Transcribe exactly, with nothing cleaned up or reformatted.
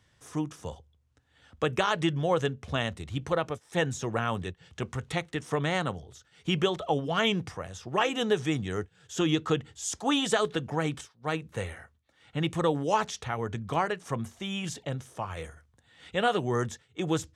fruitful. But God did more than plant it. He put up a fence around it to protect it from animals. He built a wine press right in the vineyard so you could squeeze out the grapes right there. And he put a watchtower to guard it from thieves and fire. In other words, it was